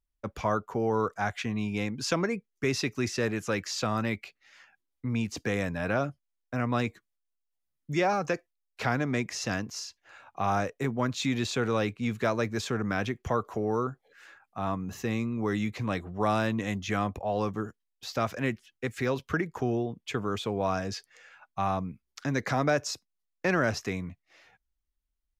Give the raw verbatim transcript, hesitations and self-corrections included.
a parkour action-y game. Somebody basically said it's like Sonic meets Bayonetta. And I'm like, yeah, that kind of makes sense. Uh, it wants you to sort of like, you've got like this sort of magic parkour um, thing where you can like run and jump all over stuff. And it, it feels pretty cool traversal wise. Um, and the combat's interesting.